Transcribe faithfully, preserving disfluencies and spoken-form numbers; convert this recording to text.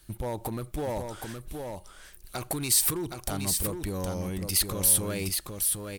un po' come può, un po' come può. Alcuni sfruttano, Alcuni sfruttano proprio, proprio il discorso il discorso